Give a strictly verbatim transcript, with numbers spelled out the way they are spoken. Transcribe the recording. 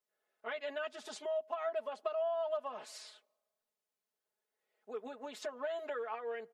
Right? And not just a small part of us, but all of us. We, we, we surrender our